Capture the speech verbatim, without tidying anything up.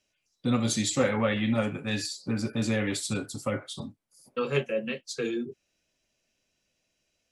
then obviously straight away you know that there's there's, there's areas to, to focus on. I'll head there, Nick, to